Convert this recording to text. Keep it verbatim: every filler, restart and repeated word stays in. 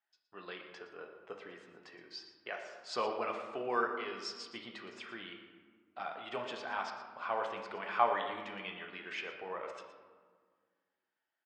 relate to the, the threes and the twos. Yes. So when a four is speaking to a three, uh, you don't just ask, how are things going? How are you doing in your leadership? Or a th-